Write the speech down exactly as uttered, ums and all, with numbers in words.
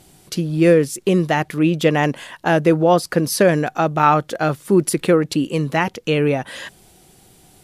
years in that region, and uh, there was concern about uh, food security in that area.